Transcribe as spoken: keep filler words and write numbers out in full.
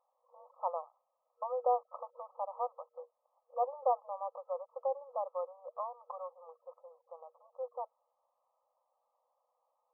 این کلام امید است خودتون سرحال باشید. در این برنامه گزارش داریم درباره آن گروه موسیقی سنتی که